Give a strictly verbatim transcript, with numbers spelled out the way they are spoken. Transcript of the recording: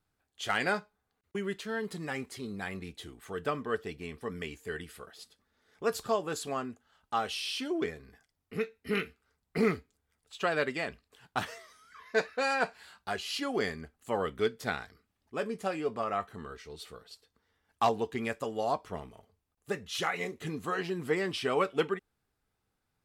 China? We return to nineteen ninety-two for a dumb birthday game from May thirty-first. Let's call this one a shoo-in. Let's try that again. A shoo-in for a good time. Let me tell you about our commercials first. Our Looking at the Law promo. The giant conversion van show at Liberty.